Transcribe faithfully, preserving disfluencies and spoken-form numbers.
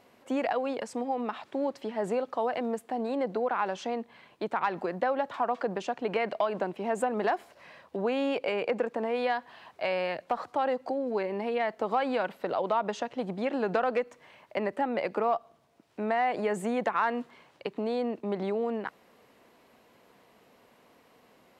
كتير قوي اسمهم محطوط في هذه القوائم مستنيين الدور علشان يتعالجوا. الدولة اتحركت بشكل جاد أيضا في هذا الملف وقدرت ان هي تخترقه وان هي تغير في الأوضاع بشكل كبير، لدرجة ان تم إجراء ما يزيد عن اتنين مليون